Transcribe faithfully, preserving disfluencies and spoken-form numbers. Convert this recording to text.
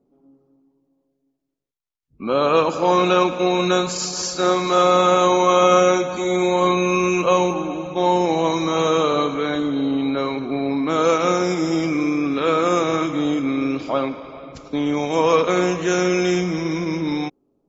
ما خلقنا السماوات والأرض وما بينهما إلا بالحق وأجل